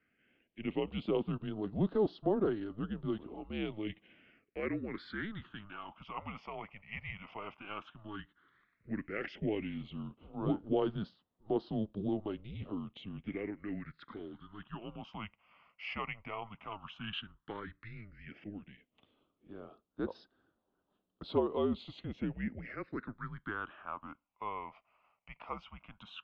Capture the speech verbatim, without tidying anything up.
And if I'm just out there being like, look how smart I am, they're going to be like, oh man, like, I don't want to say anything now because I'm going to sound like an idiot if I have to ask them, like, what a back squat is or right. what, why this muscle below my knee hurts or that I don't know what it's called. And, like, you're almost, like, shutting down the conversation by being the authority. Yeah, that's... So I was just going to say, we, we have, like, a really bad habit of, because we can describe